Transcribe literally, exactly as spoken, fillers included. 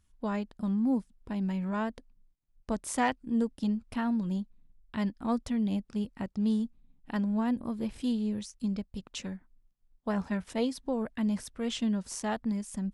quite unmoved by my wrath, but sat looking calmly and alternately at me and one of the figures in the picture, while her face bore an expression of sadness and